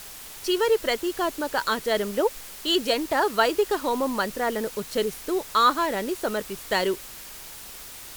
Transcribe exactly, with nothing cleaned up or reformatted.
చివరి ప్రతీకాత్మక ఆచారంలో, ఈ జంట వైదిక హోమం మంత్రాలను ఉఛ్చరిస్తూ ఆహారాన్ని సమర్పిస్తారు.